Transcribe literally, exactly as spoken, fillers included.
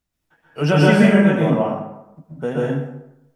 Eu já estive em Manitoba, ok?